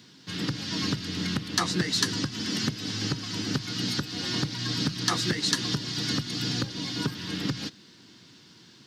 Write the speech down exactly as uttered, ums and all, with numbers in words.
House Nation. House Nation.